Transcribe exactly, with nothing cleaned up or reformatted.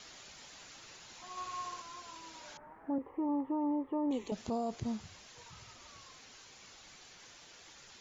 Мультфильм «Джонни, Джонни да папа».